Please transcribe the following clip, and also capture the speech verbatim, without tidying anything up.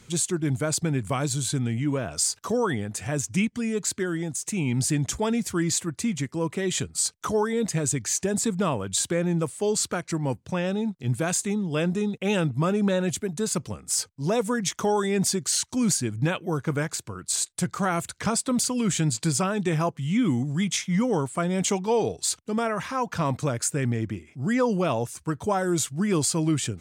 Registered investment advisors in the U S, Corient has deeply experienced teams in twenty-three strategic locations. Corient has extensive knowledge spanning the full spectrum of planning, investing, lending, and money management disciplines. Leverage Corient's exclusive network of experts to craft custom solutions designed to help you reach your financial goals, no matter how complex they may be. Real wealth requires real solutions.